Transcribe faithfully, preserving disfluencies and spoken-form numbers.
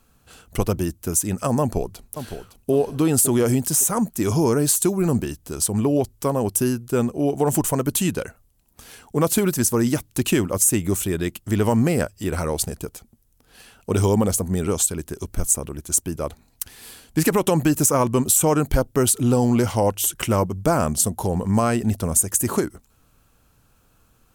Prata Beatles i en annan podd. Och då insåg jag hur intressant det är att höra historien om Beatles, om låtarna och tiden och vad de fortfarande betyder. Och naturligtvis var det jättekul att Sigge och Fredrik ville vara med i det här avsnittet. Och det hör man nästan på min röst, jag är lite upphetsad och lite speedad. Vi ska prata om Beatles album sergeant Pepper's Lonely Hearts Club Band som kom maj nittonhundrasextiosju.